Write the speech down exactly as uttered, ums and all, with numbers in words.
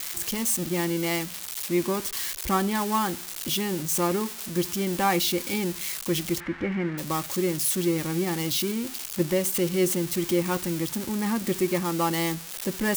kes biyanine wî got piraniya wan jin zarok girtiyên Daişê ên ku ji girtîgehên Bakurên Sûriyeyê reviyan e jî bi destê hêzên Tirkiyeyê hatin girtin û nehat girtîgehan dane. Di